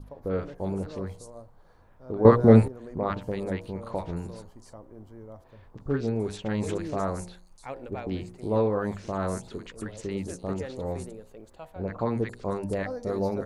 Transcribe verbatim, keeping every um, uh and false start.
for ominously. The workmen might be making coffins. The prison was strangely silent, with the lowering silence which precedes a thunderstorm, and the convict on deck no longer